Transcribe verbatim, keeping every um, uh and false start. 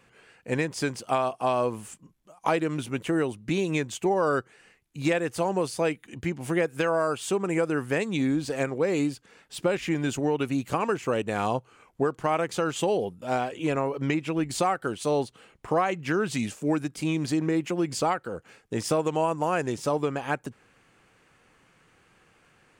an instance uh, of items, materials being in store, yet it's almost like people forget there are so many other venues and ways, especially in this world of e-commerce right now, where products are sold. Uh, you know, Major League Soccer sells pride jerseys for the teams in Major League Soccer. They sell them online. They sell them at the